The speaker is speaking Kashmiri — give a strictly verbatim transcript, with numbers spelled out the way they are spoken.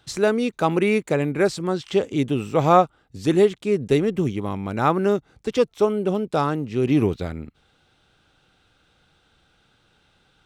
اسلامی قمری کیلنڈرَس منٛز چھِ عید الاضحیٰ ذی الحجہ کہِ دٔیمہِ دۄہ یِوان مناونہٕ تہٕ چھِ ژۄن دۄہَن تام جٲری روزان۔